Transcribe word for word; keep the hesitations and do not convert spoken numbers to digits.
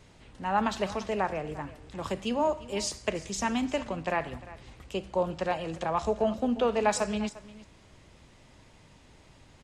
Nada más lejos de la realidad. El objetivo es precisamente el contrario, que contra el trabajo conjunto de las administraciones